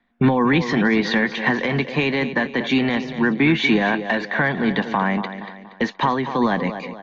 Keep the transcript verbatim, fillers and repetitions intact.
More recent research has indicated that the genus Rebutia, as currently defined, is polyphyletic.